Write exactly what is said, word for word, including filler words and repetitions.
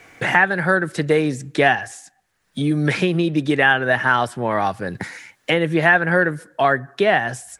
haven't heard of today's guest, you may need to get out of the house more often. And if you haven't heard of our guests,